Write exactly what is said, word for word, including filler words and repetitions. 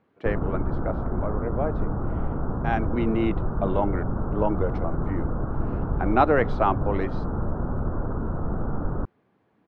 table and discussing about revising. And we need a longer, longer term view. Another example is